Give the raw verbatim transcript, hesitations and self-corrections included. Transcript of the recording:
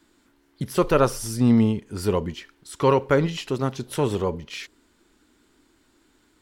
I co teraz z nimi zrobić? Skoro pędzić, to znaczy co zrobić?